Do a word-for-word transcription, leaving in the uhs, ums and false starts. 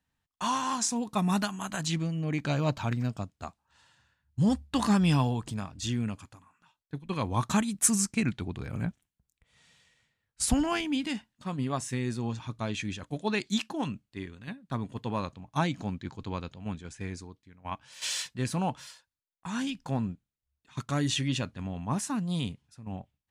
ああ、そうか、まだまだ自分の理解は足りなかった。もっと神は大きな自由な方なんだ。ってことが分かり続けるってことだよね。その意味で神は創造破壊主義者。ここでイコンっていうね、多分言葉だと思う。アイコンっていう言葉だと思うんですよ、創造っていうのは。で、そのアイコン破壊主義者ってもうまさにその